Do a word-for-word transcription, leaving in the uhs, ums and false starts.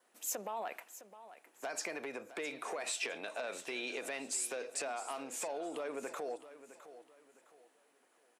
Symbolic. Symbolic. That's going to be the big question of the events that uh, unfold over the course.